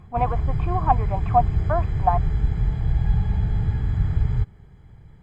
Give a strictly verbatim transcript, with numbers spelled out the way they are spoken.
when it was the two hundred twenty-first night.